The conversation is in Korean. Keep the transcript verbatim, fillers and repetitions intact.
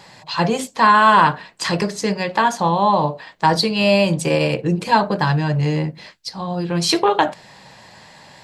바리스타 자격증을 따서 나중에 이제 은퇴하고 나면은 저 이런 시골 같은